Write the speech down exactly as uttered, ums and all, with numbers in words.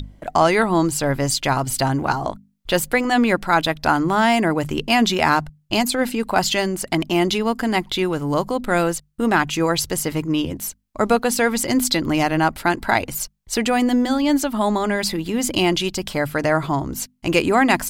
Get all your home service jobs done well. Just bring them your project online or with the Angie app, answer a few questions, and Angie will connect you with local pros who match your specific needs. Or book a service instantly at an upfront price. So join the millions of homeowners who use Angie to care for their homes and get your next